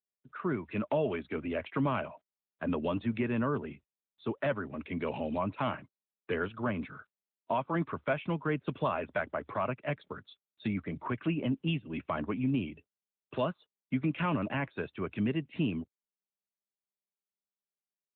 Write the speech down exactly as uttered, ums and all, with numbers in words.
The crew can always go the extra mile, and the ones who get in early so everyone can go home on time. There's Grainger, offering professional-grade supplies backed by product experts so you can quickly and easily find what you need. Plus, you can count on access to a committed team